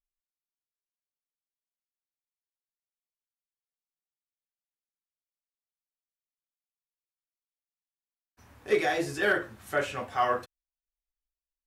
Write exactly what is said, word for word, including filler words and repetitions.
Hey guys, it's Eric from Professional Power